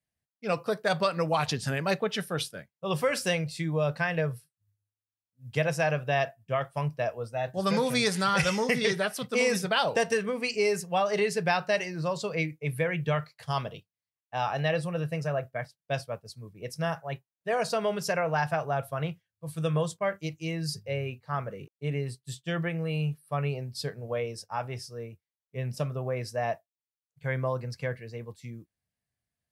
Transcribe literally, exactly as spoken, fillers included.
you know, click that button to watch it tonight. Mike, what's your first thing? Well, the first thing to uh, kind of get us out of that dark funk that was that. Well, the movie is not the movie. That's what the movie is about. That the movie is, while it is about that, it is also a, a very dark comedy. Uh, and that is one of the things I like best, best about this movie. It's not like, there are some moments that are laugh out loud funny, but for the most part, it is a comedy. It is disturbingly funny in certain ways. Obviously, in some of the ways that Carey Mulligan's character is able to